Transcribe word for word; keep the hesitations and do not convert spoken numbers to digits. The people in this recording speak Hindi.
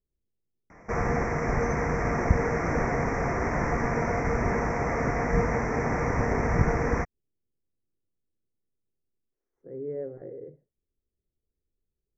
सही है भाई।